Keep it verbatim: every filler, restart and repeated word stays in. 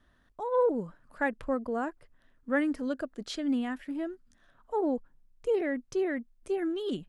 "Oh!" cried poor Gluck, running to look up the chimney after him. "Oh, dear, dear, dear me!